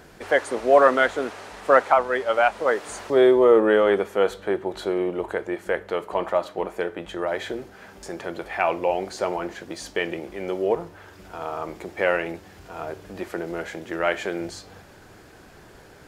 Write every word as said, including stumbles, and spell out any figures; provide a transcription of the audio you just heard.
Effects of water immersion for recovery of athletes. We were really the first people to look at the effect of contrast water therapy duration in terms of how long someone should be spending in the water, um, comparing uh, different immersion durations.